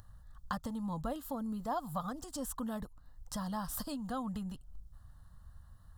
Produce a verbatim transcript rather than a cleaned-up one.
అతని mobile phone మీద వాంతి చేసుకున్నాడు. చాలా అసహ్యంగా ఉండింది.